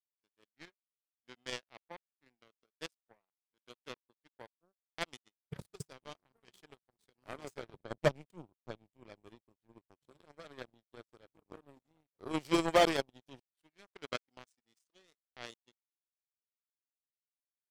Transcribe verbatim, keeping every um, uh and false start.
de ces lieux le maire apporte une note d'espoir. Le docteur Kofi Kwaku à midi. Est-ce que ça va empêcher le fonctionnement? Ah non, ça ne va pas du tout. Pas du tout. La mairie continue de fonctionner. On va réhabiliter assez rapidement. On va réhabiliter. Je me souviens que le bâtiment sinistré a été